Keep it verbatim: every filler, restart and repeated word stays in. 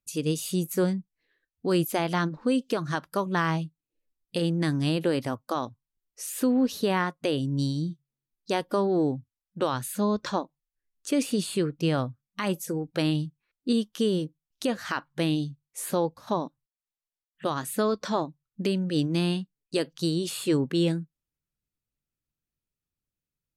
这个时阵，位在南非共和国内的两个内陆国苏夏地尼，也阁有赖索托，就是受到艾滋病以及结核病所苦。赖索托人民的疫期寿命